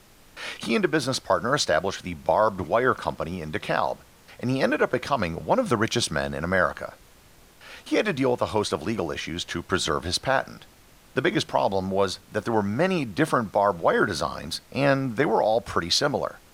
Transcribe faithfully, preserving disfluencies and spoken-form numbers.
He and a business partner established the Barbed Wire Company in DeKalb, and he ended up becoming one of the richest men in America. He had to deal with a host of legal issues to preserve his patent. The biggest problem was that there were many different barbed wire designs, and they were all pretty similar.